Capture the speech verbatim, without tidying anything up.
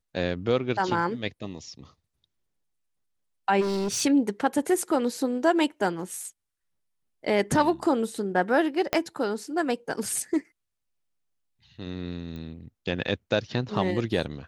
Ee, Burger King mi Tamam. McDonald's mı? Ay şimdi patates konusunda McDonald's. Ee, tavuk Hmm. konusunda burger, et konusunda McDonald's. Hmm. Yani et derken hamburger Evet. mi?